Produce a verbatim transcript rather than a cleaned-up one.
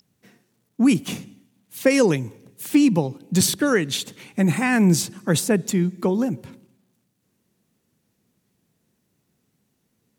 weak, failing, feeble, discouraged, and hands are said to go limp.